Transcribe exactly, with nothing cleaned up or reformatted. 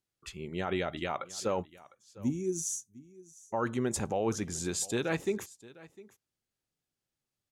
team, yada, yada, yada. So these arguments have always existed, I think,